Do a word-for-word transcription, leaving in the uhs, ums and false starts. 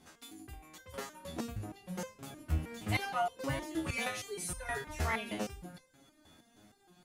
Now, when do we actually start training?